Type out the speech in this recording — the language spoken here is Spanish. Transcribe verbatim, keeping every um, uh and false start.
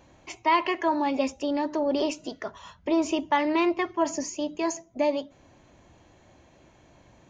Destaca como el destino turístico, principalmente por sus sitios dedicados a la naturaleza.